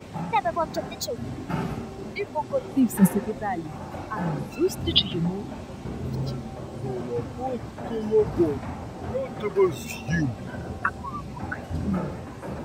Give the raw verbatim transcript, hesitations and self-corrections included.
Тебе хлопчик не чув. І покотився собі далі, а назустріч йому вовчик. Колобок, колобок, я тебе з'їм.